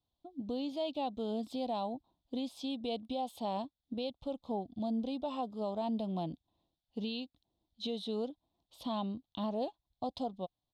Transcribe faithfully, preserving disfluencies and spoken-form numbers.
बै जायगाबो जेराव ऋषि बेदव्यासआ बेदफोरखौ मोनब्रै बाहागोआव रानदोंमोन: ऋग, यजुर, साम आरो अथर्व।